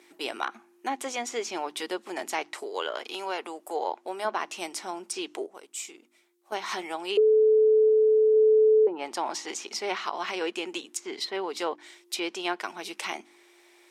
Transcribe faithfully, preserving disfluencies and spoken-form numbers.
变嘛。那这件事情我绝对不能再拖了，因为如果我没有把填充剂补回去，会很容易更严重的事情。所以好，我还有一点理智，所以我就决定要赶快去看。